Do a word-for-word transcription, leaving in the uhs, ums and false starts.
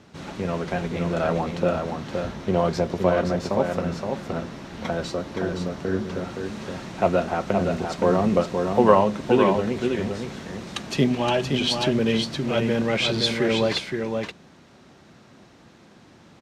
you know, the kind of game that I want to, I want to, you know, exemplify out of myself, and myself, and kind of select third and the third to have that happen, have that get scored on. But overall, really good learning experience. Team wide, just too many, too many man rushes. Feel like, feel like.